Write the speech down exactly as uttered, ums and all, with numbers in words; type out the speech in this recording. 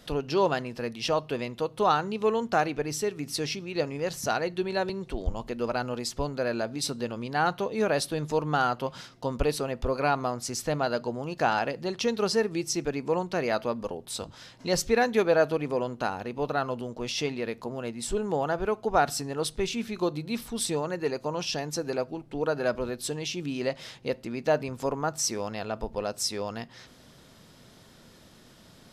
giovani tra i diciotto e i ventotto anni volontari per il servizio civile universale duemilaventuno che dovranno rispondere all'avviso denominato Io resto informato, compreso nel programma Un sistema da comunicare del Centro Servizi per il Volontariato Abruzzo. Gli aspiranti operatori volontari potranno dunque scegliere il Comune di Sulmona per occuparsi nello specifico di diffusione delle conoscenze della cultura della protezione civile e attività di informazione alla popolazione.